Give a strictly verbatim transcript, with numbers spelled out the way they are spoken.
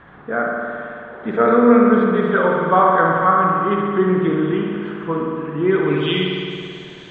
Ja, die Verlorenen müssen diese Offenbarung empfangen. Ich bin geliebt von dir und sie.